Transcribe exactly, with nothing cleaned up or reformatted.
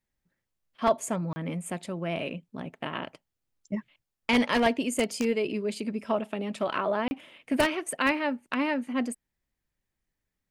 help someone in such a way like that. Yeah. And I like that you said too, that you wish you could be called a financial ally. Cause I have, I have, I have had to